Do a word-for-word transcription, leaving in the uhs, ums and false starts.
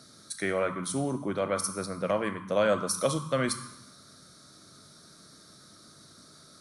risk ei ole küll suur, kuid arvestades nende ravimite laialdast kasutamist,